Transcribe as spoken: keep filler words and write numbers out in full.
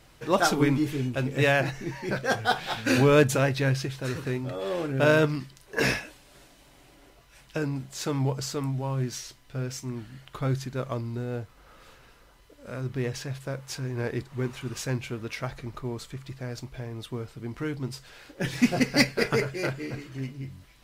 Lots that of wind. You think? And, yeah. Words, I, Joseph, that a thing. Oh, no. Um, and some some wise person quoted on uh, uh, the B S F that uh, you know it went through the centre of the track and caused fifty thousand pounds worth of improvements.